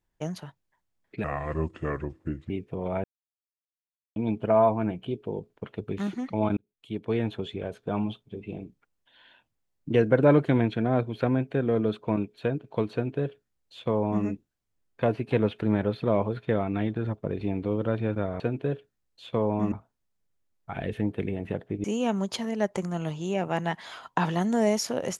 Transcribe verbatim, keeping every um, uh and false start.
pienso. Claro, claro, pues. Y todo hay en un trabajo en equipo, porque pues Ujú. como en equipo y en sociedad es que vamos creciendo. Y es verdad lo que mencionabas, justamente lo de los call cen- call center Ujú. son casi que los primeros trabajos que van a ir desapareciendo gracias a center Mm. son a esa inteligencia artificial. Sí, a mucha de la tecnología van a, hablando de eso,